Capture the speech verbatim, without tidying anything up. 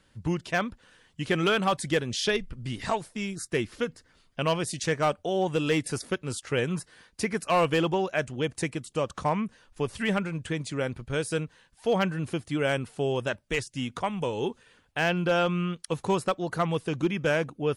Bootcamp. You can learn how to get in shape, be healthy, stay fit, and obviously check out all the latest fitness trends. Tickets are available at web tickets dot com for three hundred twenty rand per person, four hundred fifty rand for that bestie combo. And, um, of course, that will come with a goodie bag with